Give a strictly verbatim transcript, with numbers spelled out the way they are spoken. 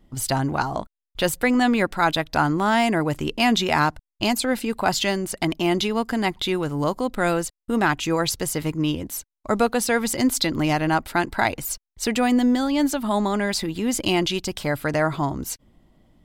done well. Just bring them your project online or with the Angie app, answer a few questions, and Angie will connect you with local pros who match your specific needs. Or book a service instantly at an upfront price. So join the millions of homeowners who use Angie to care for their homes.